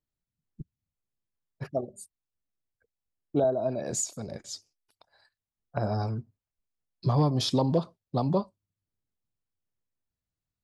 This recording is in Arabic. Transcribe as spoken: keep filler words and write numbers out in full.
خلاص. لا لا، انا اسف انا اسف. آم، ما هو مش لمبة لمبة.